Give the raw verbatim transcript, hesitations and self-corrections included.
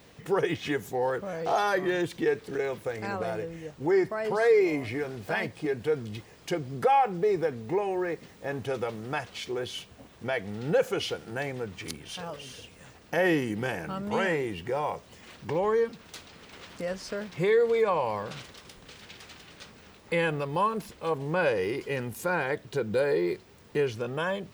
Praise you for it. Praise I God. just get thrilled thinking Hallelujah. about it. We praise, praise you and thank, thank you. To, to God be the glory and to the matchless, magnificent name of Jesus. Hallelujah. Amen. Amen. Praise God. Gloria? Yes, sir? Here we are in the month of May. In fact, today is the nineteenth.